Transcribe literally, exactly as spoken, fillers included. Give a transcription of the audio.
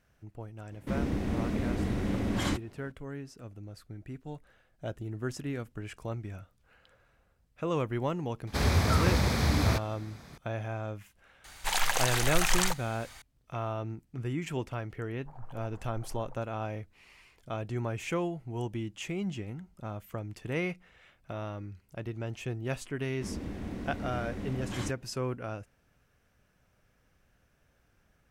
one point nine F M, broadcasting from the unceded territories of the Musqueam people at the University of British Columbia. Hello everyone, welcome to Lit. Um, I have, I am announcing that um, the usual time period, uh, the time slot that I uh, do my show will be changing uh, from today. Um, I did mention yesterday's, uh, in yesterday's episode, uh,